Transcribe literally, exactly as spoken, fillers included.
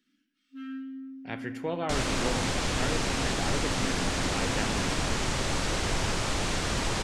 After twelve hours of work, I started to climb out of the canoe and slide down.